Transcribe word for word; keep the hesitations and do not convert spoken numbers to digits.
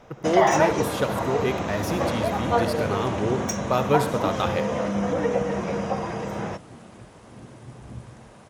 Report نے اس شخص کو ایک ایسی چیز دی جس کا نام وہ کاغذ بتاتا ہے۔